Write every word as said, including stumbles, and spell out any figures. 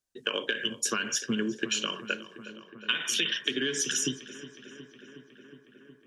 Tage in zwanzig Minuten gestanden. Herzlich begrüße ich Sie.